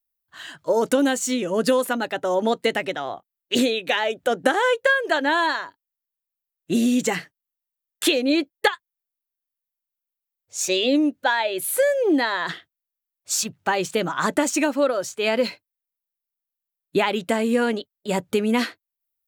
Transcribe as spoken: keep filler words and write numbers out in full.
おとなしいお嬢様かと思ってたけど、意外と大胆だな。いいじゃん。気に入った。心配すんな。失敗してもあたしがフォローしてやる。やりたいようにやってみな。